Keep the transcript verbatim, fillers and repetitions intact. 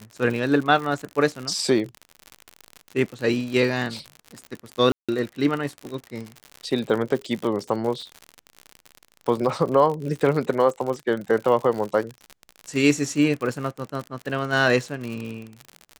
sobre el nivel del mar, no va a ser por eso, ¿no? Sí. Sí, pues ahí llegan, este, pues todo el, el clima, ¿no? Y supongo que... Sí, literalmente aquí, pues, estamos... Pues no, no, literalmente no, estamos que literalmente abajo de montaña. Sí, sí, sí, por eso no, no, no tenemos nada de eso, ni...